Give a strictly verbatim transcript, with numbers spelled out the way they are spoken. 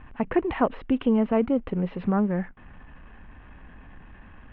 I couldn't help speaking as I did to Missus Munger.